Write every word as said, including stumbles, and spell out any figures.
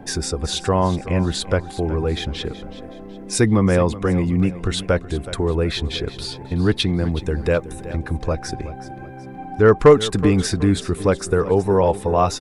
of a strong and respectful relationship. Sigma males bring a unique perspective to relationships, enriching them with their depth and complexity. Their approach to being seduced reflects their overall philosophy